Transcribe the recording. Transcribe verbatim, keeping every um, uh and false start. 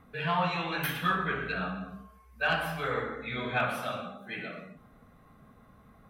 how you'll interpret them, that's where you have some freedom.